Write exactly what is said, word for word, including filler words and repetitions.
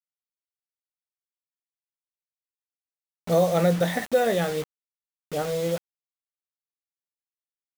اه انا الدحيح ده يعني يعني